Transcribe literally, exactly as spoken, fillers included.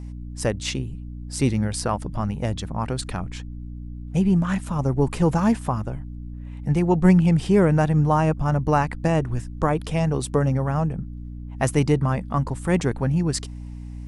said she, seating herself upon the edge of Otto's couch. "Maybe my father will kill thy father, and they will bring him here and let him lie upon a black bed with bright candles burning around him, as they did my Uncle Frederick when he was killed."